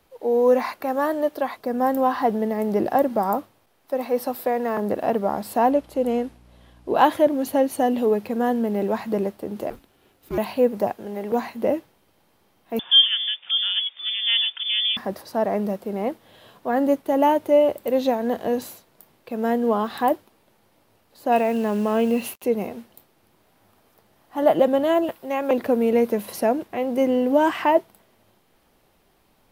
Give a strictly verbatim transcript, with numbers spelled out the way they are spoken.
ورح كمان نطرح كمان واحد من عند الأربعة، فرح يصفعنا عند الأربعة سالب اثنين. وآخر مسلسل هو كمان من الوحدة للتنتين، فرح يبدأ من الوحدة واحد فصار عندها اثنين، وعند الثلاثة رجع نقص كمان واحد صار عندنا ماينس اثنين. هلأ لما نعمل cumulative sum عند الواحد